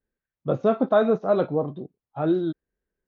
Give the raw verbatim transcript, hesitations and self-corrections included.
بس أنا كنت عايز أسألك برضه، هل